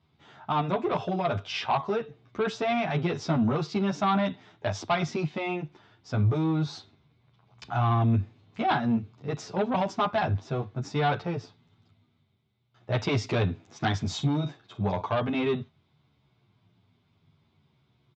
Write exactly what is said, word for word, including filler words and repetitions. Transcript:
Um, don't get a whole lot of chocolate per se. I get some roastiness on it, that spicy thing, some booze. Um, yeah, and it's overall it's not bad. So let's see how it tastes. That tastes good. It's nice and smooth. It's well carbonated.